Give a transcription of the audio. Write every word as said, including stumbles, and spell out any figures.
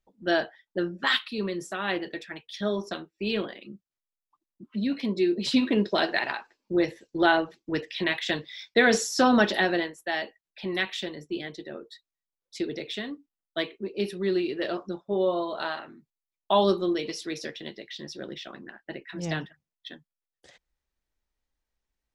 the the vacuum inside that they're trying to kill some feeling, you can do, you can plug that up with love, with connection. There is so much evidence that connection is the antidote to addiction. Like it's really the, the whole, um, all of the latest research in addiction is really showing that, that it comes yeah. down to connection.